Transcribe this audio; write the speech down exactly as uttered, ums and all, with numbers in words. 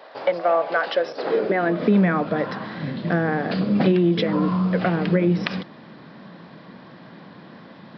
involve not just male and female, but uh, age and uh, race.